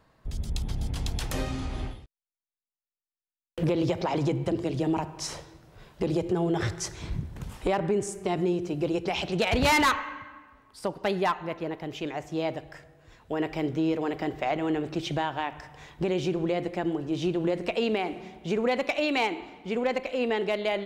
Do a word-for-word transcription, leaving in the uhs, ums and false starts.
قال لي طلع لي الدم، قال لي مرضت، قال لي تنونخت، يا ربي نستها بنيتي، قال لي تلاحت لي عريانه سوقطيه، قالت لي انا كنمشي مع سيادك وانا كندير وانا كنفعل وانا ما كنتش باغاك، قال لي جي لولادك امي، جي لولادك ايمان، جي لولادك ايمان، جي لولادك ايمان، قال لها